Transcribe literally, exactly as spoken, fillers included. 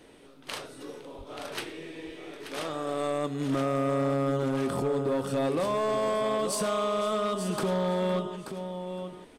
من خدا خلاصم کن